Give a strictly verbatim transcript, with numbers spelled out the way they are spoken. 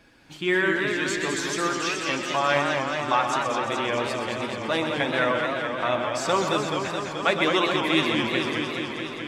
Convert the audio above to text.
Here, you just go search and find lots of other videos of people playing the Pandero. Um, some of them might be a little confusing.